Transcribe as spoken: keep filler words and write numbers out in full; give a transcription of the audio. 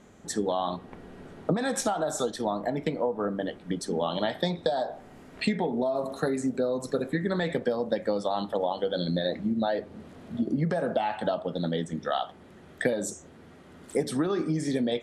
too long. A minute's not necessarily too long. Anything over a minute can be too long. And I think that people love crazy builds, but if you're going to make a build that goes on for longer than a minute, you might, you better back it up with an amazing drop, because it's really easy to make